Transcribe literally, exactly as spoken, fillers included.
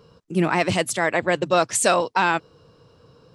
you know, I have a head start. I've read the book. So, um,